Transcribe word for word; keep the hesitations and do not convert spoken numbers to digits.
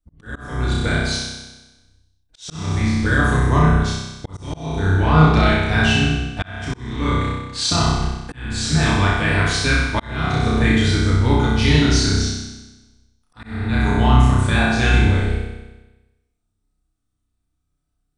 Barefoot is best. Some of these barefoot runners, with all of their wild-eyed passion, actually look, sound, and smell like they have stepped right out of the pages of the book of Genesis. I am never one for fads anyway.